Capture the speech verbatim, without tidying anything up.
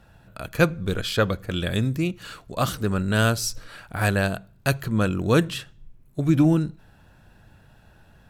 أكبر الشبكة اللي عندي وأخدم الناس على أكمل وجه وبدون